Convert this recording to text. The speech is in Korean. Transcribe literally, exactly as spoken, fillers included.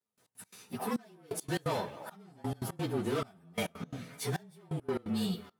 이 코로나 이후에 집에서 하는 소비도 늘어났는데 재난지원금이